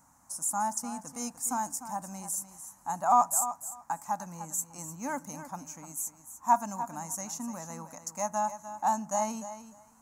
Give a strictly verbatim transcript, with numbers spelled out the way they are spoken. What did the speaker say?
society, the big science academies and arts academies in European countries have an organisation where they all get together and they